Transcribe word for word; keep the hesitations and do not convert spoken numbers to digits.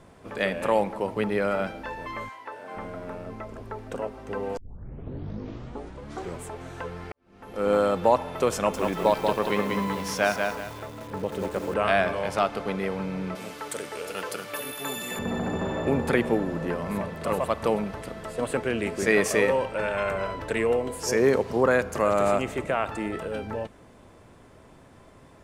È in tronco, quindi... Eh... Eh, troppo... Eh, botto, se no il botto, botto proprio in, in sé. Il botto di Capodanno. Eh, esatto, quindi un... Un tripudio. Mm. Ho fatto un... Siamo sempre lì, quindi. Sì, sì. Eh, trionfo. Sì, oppure tra... Questi significati... Eh,